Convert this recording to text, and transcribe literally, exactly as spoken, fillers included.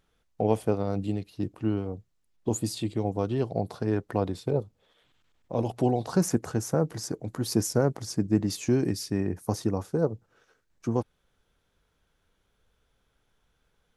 On va faire un dîner qui est plus euh, sophistiqué, on va dire, entrée, plat, dessert. Alors pour l'entrée, c'est très simple. C'est, en plus, c'est simple, c'est délicieux et c'est facile à faire. Tu vas